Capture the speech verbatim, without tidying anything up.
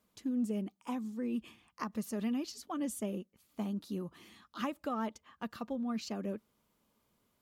tunes in every episode. And I just want to say thank you. I've got a couple more shout out